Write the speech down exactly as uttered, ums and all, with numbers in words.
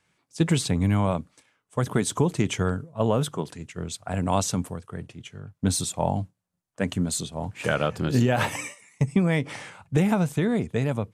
It's interesting. You know, a fourth grade school teacher, I love school teachers. I had an awesome fourth grade teacher, Missus Hall. Thank you, Missus Hall. Shout out to Missus Yeah. Anyway, they have a theory. They have a